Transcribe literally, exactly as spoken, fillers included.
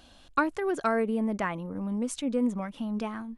Arthur was already in the dining room when Mister Dinsmore came down.